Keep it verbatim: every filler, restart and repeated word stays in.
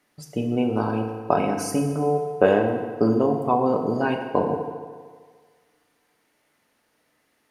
was dimly lighted by a single bare, low-power light bulb.